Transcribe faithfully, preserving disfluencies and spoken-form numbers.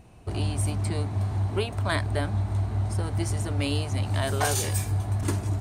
Easy to replant them. So this is amazing. I love it.